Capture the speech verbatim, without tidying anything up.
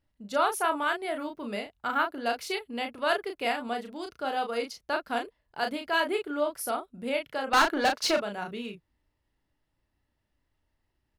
जँ सामान्य रूपमे अहाँक लक्ष्य नेटवर्ककेँ मजबूत करब अछि तखन अधिकाधिक लोकसँ भेँट करबाक लक्ष्य बनाबी।